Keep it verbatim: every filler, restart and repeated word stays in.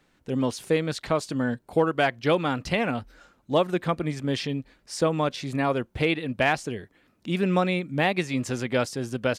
Their most famous customer, quarterback Joe Montana, loved the company's mission so much he's now their paid ambassador. Even Money magazine says Augusta is the best